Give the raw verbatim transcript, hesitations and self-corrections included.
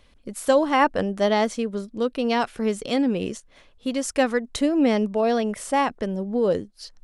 It so happened that as he was looking out for his enemies, he discovered two men boiling sap in the woods.